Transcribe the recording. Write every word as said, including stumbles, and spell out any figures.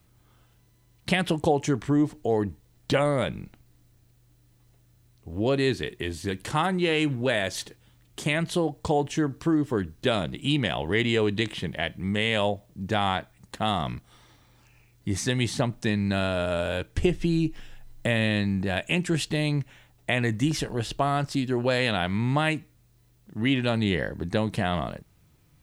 Cancel culture proof or done? What is it? Is it Kanye West cancel culture proof or done? Email radioaddiction at mail dot com. You send me something uh, piffy and uh, interesting and a decent response either way, and I might read it on the air, but don't count on it.